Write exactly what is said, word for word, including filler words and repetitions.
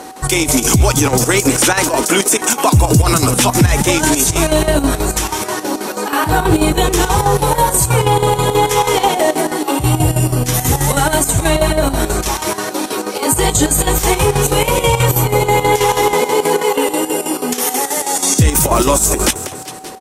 Gave me what you don't rate me, cause I ain't got a blue tick, but I got one on the top that gave me. I don't even know what's real. What's real? Is it just the things we feel? Day for I lost it.